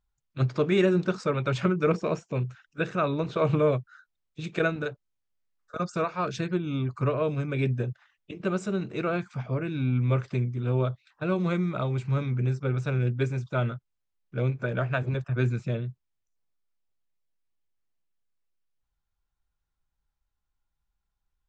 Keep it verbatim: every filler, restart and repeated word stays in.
ما انت طبيعي لازم تخسر، ما انت مش عامل دراسه اصلا، داخل على الله ان شاء الله، مفيش الكلام ده. فانا بصراحه شايف القراءه مهمه جدا. انت مثلا ايه رايك في حوار الماركتنج، اللي هو هل هو مهم او مش مهم بالنسبه مثلا للبيزنس بتاعنا؟ لو انت لو احنا عايزين نفتح بيزنس يعني.